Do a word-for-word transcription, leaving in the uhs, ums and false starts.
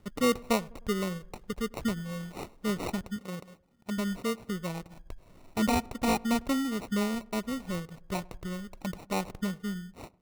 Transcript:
appeared halt below with its memories was set in order, and then Thursday read, and after that nothing was more ever heard of Blackbeard and Frost Mohune.